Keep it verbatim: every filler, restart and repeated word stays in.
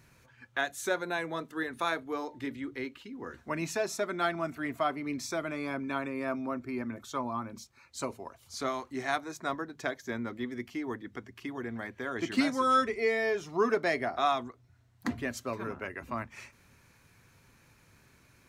At seven, nine, one, three, and five, we'll give you a keyword. When he says seven, nine, one, three, and five, he means seven A M, nine A M, one P M, and so on and so forth. So you have this number to text in. They'll give you the keyword. You put the keyword in right there as your message. The keyword is rutabaga. Uh, you can't spell rutabaga. Fine.